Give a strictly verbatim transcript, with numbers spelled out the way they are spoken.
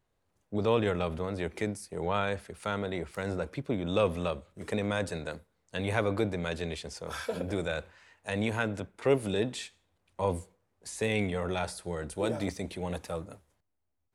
with all your loved ones, your kids, your wife, your family, your friends, like people you love, love. You can imagine them. And you have a good imagination, so do that. And you had the privilege of saying your last words. What yeah. do you think you want to tell them?